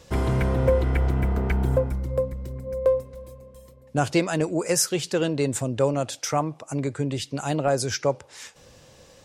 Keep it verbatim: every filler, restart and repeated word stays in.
Nachdem eine U S-Richterin den von Donald Trump angekündigten Einreisestopp